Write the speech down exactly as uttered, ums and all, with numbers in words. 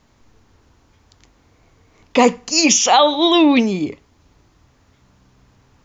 какие шалуньи